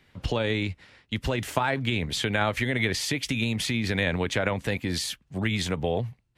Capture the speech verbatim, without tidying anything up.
play. You played five games. So now if you're going to get a sixty-game season in, which I don't think is reasonable,